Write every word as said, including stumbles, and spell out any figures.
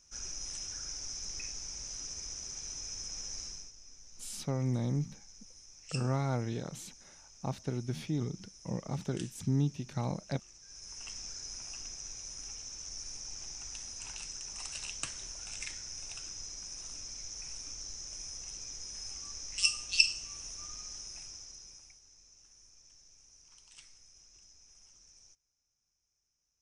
surnamed Rarias after the field or after its mythical epoch.